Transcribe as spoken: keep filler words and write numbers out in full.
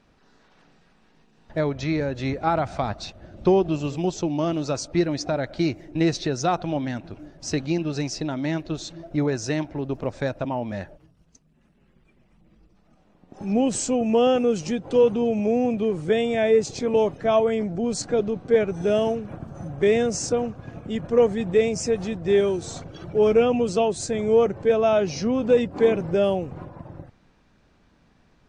É o dia de Arafat. Todos os muçulmanos aspiram estar aqui, neste exato momento, seguindo os ensinamentos e o exemplo do profeta Maomé. Muçulmanos de todo o mundo vêm a este local em busca do perdão, bênção e providência de Deus. Oramos ao Senhor pela ajuda e perdão.